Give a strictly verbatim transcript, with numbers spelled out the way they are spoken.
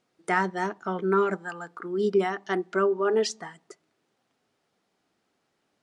Situada al nord de la cruïlla en prou bon estat.